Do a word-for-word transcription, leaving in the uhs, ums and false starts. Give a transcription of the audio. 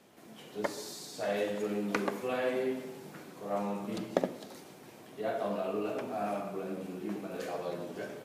Terus saya join Jurufly kurang lebih ya tahun lalu lah, uh, bulan Juli, bukan dari awal juga.